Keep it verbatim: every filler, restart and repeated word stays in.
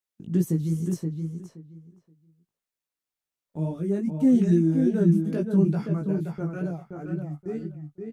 de cette visite. De cette visite. En réalité, l'invitation d'Ahmad al-Farala à l'unité